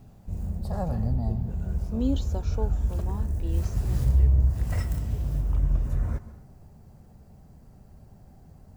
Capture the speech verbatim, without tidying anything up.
Мир сошел с ума, песня.